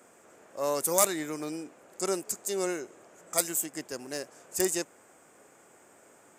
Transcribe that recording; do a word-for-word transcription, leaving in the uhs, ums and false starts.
어, 조화를 이루는 그런 특징을 가질 수 있기 때문에 저희 제